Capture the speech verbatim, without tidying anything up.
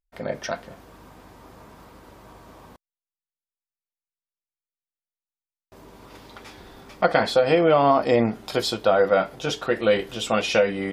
Connect tracker. Okay, so here we are in Cliffs of Dover. Just quickly, just want to show you